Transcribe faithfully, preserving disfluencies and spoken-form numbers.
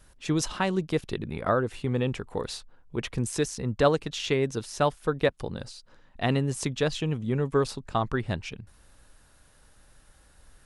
She was highly gifted in the art of human intercourse, which consists in delicate shades of self-forgetfulness and in the suggestion of universal comprehension.